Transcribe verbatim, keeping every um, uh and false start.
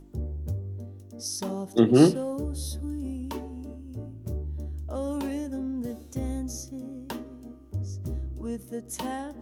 Soft and mm-hmm. so sweet, a rhythm that dances with the tap